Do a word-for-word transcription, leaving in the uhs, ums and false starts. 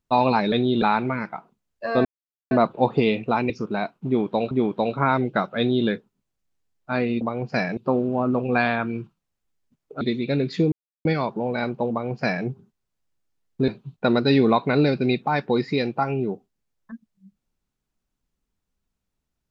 ลองหลายนี่ร้านมากอ่ะเออแบบโอเคร้านในสุดแล้วอยู่ตรงอยู่ตรงข้ามกับไอ้นี่เลยไอ้บางแสนตัวโรงแรมดีๆก็นึกชื่อไม่ออกโรงแรมตรงบางแสนหรือแต่มันจะอยู่ล็อกนั้นเลยจะมีป้ายโป๊ยเซียนตั้งอยู่